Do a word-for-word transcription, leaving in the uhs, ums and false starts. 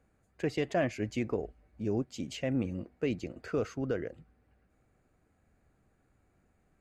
这些战时机构有几千名背景特殊的人。